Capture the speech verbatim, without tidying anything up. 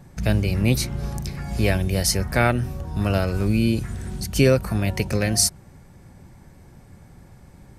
damage yang dihasilkan melalui skill chromatic lens.